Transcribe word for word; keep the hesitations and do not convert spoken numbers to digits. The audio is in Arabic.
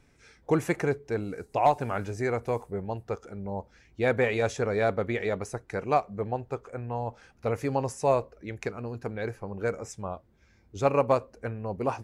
كل فكرة التعاطي مع الجزيرة توك بمنطق انه يا بيع يا شراء، يا ببيع يا بسكر، لا، بمنطق انه ترى في منصات يمكن انا وانت بنعرفها من غير اسماء جربت انه بلحظة